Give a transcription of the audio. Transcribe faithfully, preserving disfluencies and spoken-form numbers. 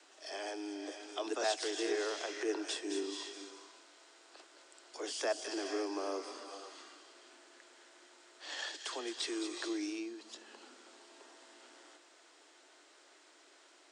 And um, the past year I've been to or sat in the room of twenty-two grieved